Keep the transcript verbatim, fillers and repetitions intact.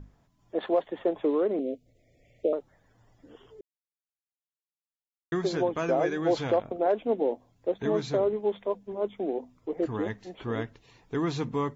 That's what's the sense of learning it. So, there was a, by the way, there was a, stuff imaginable. That's the most valuable stuff imaginable. Go ahead, correct, Jim. correct. There was a book